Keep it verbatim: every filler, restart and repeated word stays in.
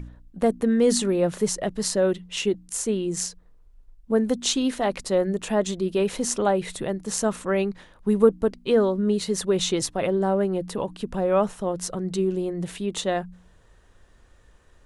that the misery of this episode should cease. When the chief actor in the tragedy gave his life to end the suffering, we would but ill meet his wishes by allowing it to occupy our thoughts unduly in the future.